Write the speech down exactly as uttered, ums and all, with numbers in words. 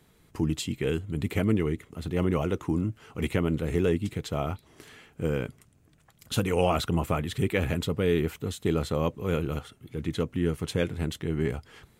politik ad, men det kan man jo ikke. Altså det har man jo aldrig kunnet, og det kan man da heller ikke i Katar. Øh, så det overrasker mig faktisk ikke, at han så bagefter stiller sig op, og eller, eller det så bliver fortalt, at han skal være